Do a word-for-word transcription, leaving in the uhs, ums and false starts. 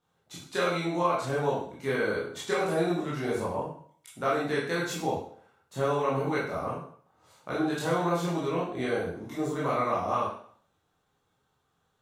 직장인과 자영업, 이렇게 직장을 다니는 분들 중에서 나는 이제 때려치고 자영업을 한번 해보겠다. 아니면 이제 자영업을 하시는 분들은, 예, 웃기는 소리 말아라.